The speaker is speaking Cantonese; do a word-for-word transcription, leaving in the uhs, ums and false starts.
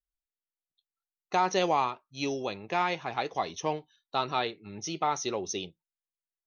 家姐話耀榮街係喺葵涌，但係唔知巴士路線